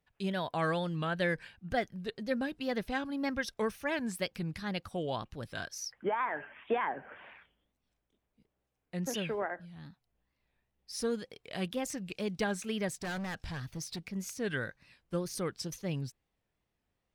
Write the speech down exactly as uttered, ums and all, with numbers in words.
you know, our own mother, but th- there might be other family members or friends that can kind of co-op with us. Yes, yes. And For so, sure. Yeah. So th- I guess it, it does lead us down that path, is to consider those sorts of things.